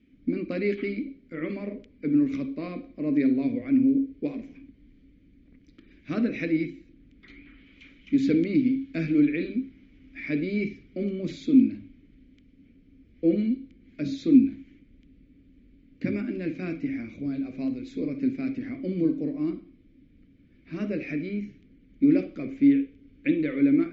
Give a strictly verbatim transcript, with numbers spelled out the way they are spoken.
من طريق عمر بن الخطاب رضي الله عنه وأرضاه. هذا الحديث يسميه أهل العلم حديث أم السنة، أم السنة، كما أن الفاتحة أخواني الأفاضل سورة الفاتحة أم القرآن. هذا الحديث يلقب في عند علماء